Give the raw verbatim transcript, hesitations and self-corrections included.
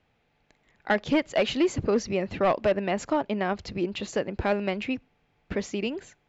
Are kids actually supposed to be enthralled by the mascot enough to be interested in parliamentary proceedings?